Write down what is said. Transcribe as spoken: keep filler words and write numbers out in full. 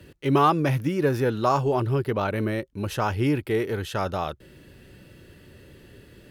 امام مہدی رضی اللہ عنہ کے بارے میں مشاہیر کے ارشادات